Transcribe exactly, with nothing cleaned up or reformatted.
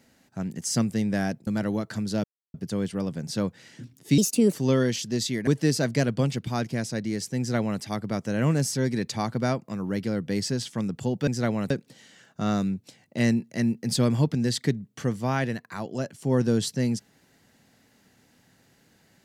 Um, it's something that no matter what comes up, it's always relevant. So Feast to Flourish this year. With this, I've got a bunch of podcast ideas, things that I want to talk about that I don't necessarily get to talk about on a regular basis from the pulpit, things that I want to um, and and and so I'm hoping this could provide an outlet for those things.